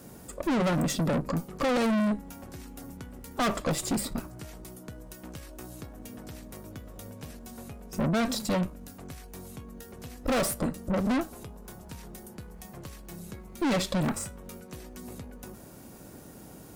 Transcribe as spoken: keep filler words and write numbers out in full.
Umywanie szydełka. Kolejny. Oczko ścisłe. Zobaczcie. Proste, prawda? I jeszcze raz.